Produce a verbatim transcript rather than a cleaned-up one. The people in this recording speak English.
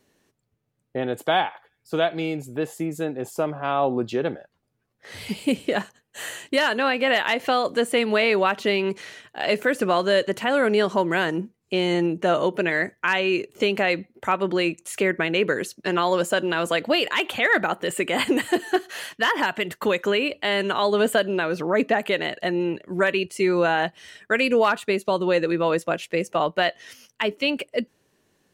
and it's back. So that means this season is somehow legitimate. yeah. Yeah, no, I get it. I felt the same way watching, uh, first of all, the, the Tyler O'Neill home run in the opener. I think I probably scared my neighbors. And all of a sudden I was like, wait, I care about this again. That happened quickly. And all of a sudden I was right back in it and ready to uh, ready to watch baseball the way that we've always watched baseball. But I think